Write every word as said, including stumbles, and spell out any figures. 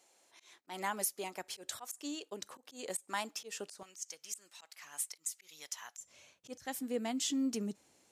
Mein Name ist Bianca Piotrowski und Cookie ist mein Tierschutzhund, der diesen Podcast inspiriert hat. Hier treffen wir Menschen, die mit